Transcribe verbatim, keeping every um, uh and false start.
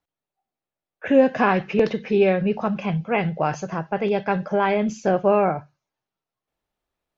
เครือข่ายพียร์ทูพียร์มีความแข็งแกร่งกว่าสถาปัตยกรรมไคลเอนท์เซิร์ฟเวอร์